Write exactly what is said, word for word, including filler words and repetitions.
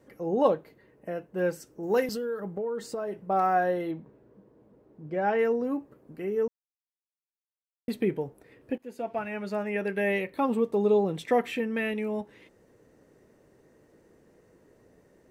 look at this laser boresight by Gaialoop. Gaialoop. These people. Picked this up on Amazon the other day. It comes with the little instruction manual.